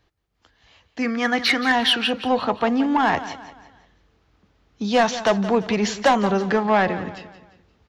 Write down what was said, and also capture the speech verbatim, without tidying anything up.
Ты мне начинаешь уже плохо понимать. Я с тобой перестану разговаривать.